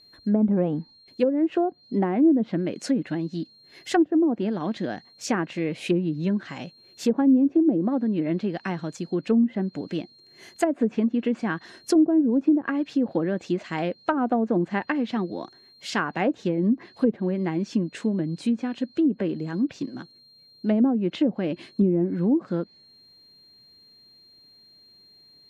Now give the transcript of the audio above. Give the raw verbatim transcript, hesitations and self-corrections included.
Mentoring。 有人说，男人的审美最专一，上至耄耋老者，下至学语婴孩，喜欢年轻美貌的女人，这个爱好几乎终身不变。在此前提之下，纵观如今的 I P 火热题材，霸道总裁爱上我、傻白甜会成为男性出门居家之必备良品吗？美貌与智慧，女人如何